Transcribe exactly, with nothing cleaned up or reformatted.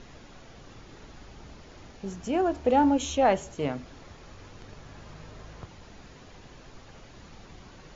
Сделать прямо счастье.